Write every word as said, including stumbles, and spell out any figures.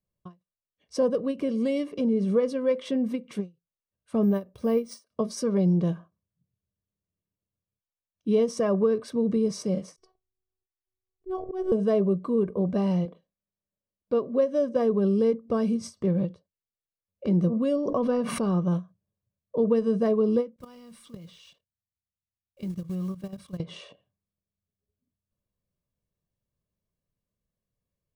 so that we could live in his resurrection victory from that place of surrender. Yes, our works will be assessed, not whether they were good or bad, but whether they were led by his Spirit in the will of our Father, or whether they were led by our flesh in the will of our flesh.